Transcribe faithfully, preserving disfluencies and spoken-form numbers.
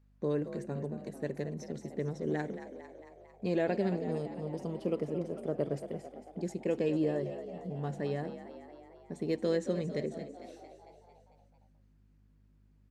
todos los que están como que cerca de nuestro sistema solar. Y la verdad que me, me- me gusta mucho lo que son los extraterrestres. Yo sí creo que hay vida de, como más allá, así que todo eso me interesa.